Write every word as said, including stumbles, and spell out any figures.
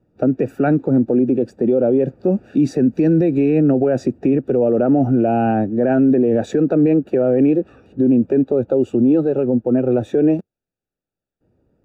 bastantes flancos en política exterior abiertos y se entiende que no puede asistir, pero valoramos la gran delegación también que va a venir de un intento de Estados Unidos de recomponer relaciones.